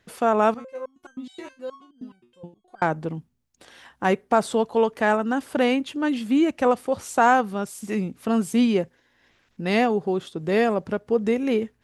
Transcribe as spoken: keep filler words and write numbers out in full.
falava que ela não estava enxergando muito o quadro. Aí passou a colocar ela na frente, mas via que ela forçava, assim, franzia, né, o rosto dela para poder ler.